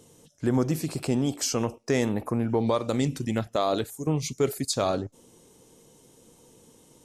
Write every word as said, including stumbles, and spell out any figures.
Le modifiche che Nixon ottenne con il bombardamento di Natale furono superficiali.